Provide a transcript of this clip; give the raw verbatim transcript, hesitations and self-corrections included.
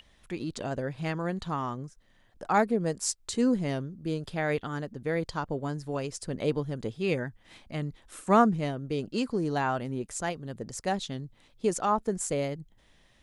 after each other, hammer and tongs, the arguments to him being carried on at the very top of one's voice to enable him to hear, and from him being equally loud in the excitement of the discussion, he has often said,